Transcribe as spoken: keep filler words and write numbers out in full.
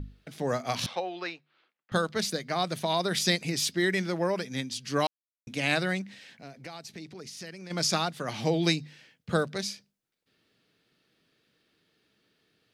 for a, a holy purpose, that God the Father sent his Spirit into the world, and it's drawing, gathering uh, God's people. He's setting them aside for a holy purpose.